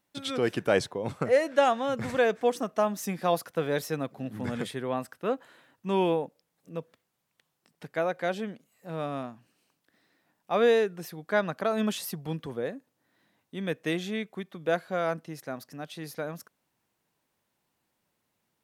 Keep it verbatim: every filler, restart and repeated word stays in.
че то е китайско. Е, да, ма добре, почна там синхауската версия на кунг-фу, нали, шриланската, но, но така да кажем, а, абе, да си го кажем накрая, имаше си бунтове и метежи, които бяха антиислямски. Значи ислямска